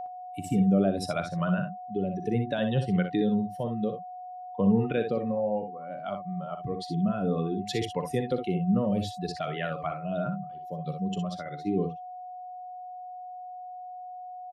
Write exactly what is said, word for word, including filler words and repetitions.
y cien dólares a la semana durante treinta años invertido en un fondo con un retorno aproximado de un seis por ciento, que no es descabellado para nada. Hay fondos mucho más agresivos